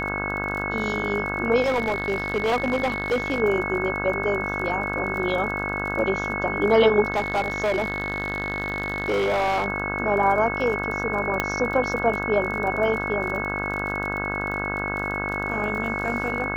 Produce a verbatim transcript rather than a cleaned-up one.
y medio como que genera como una especie de, de dependencia conmigo, pobrecita, y no le gusta estar sola. Pero no, la verdad que, que es un amor súper súper fiel, me re defiende. Ay, me encantan las